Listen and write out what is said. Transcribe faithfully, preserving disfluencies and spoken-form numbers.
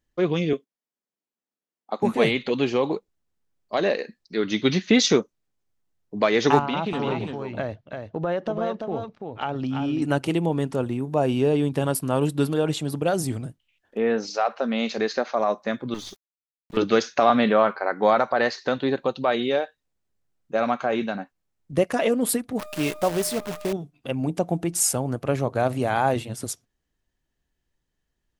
Foi ruim, viu? Por quê? Acompanhei todo o jogo. Olha, eu digo difícil. O Bahia jogou bem Ah, aquele foi, jogo. foi. É, é. O Bahia tava, pô, ali, naquele momento ali, o Bahia e o Internacional eram os dois melhores times do Brasil, né? Exatamente, era isso que eu ia falar. O tempo dos, dos dois estava melhor, cara. Agora parece que tanto o Inter quanto o Bahia deram uma caída, né? Deca, eu não sei por quê. Talvez seja porque o- é muita competição, né? Pra jogar, viagem, essas.